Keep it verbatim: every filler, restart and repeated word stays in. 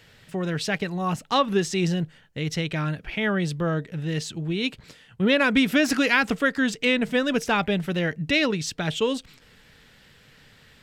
For their second loss of the season, they take on Perrysburg this week. We may not be physically at the Frickers in Findlay, but stop in for their daily specials.